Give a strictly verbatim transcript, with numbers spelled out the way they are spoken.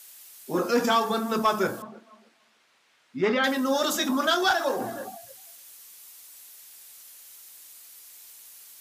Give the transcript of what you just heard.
और अचाव वन पत ये आम नूर सत मुनव्वर गो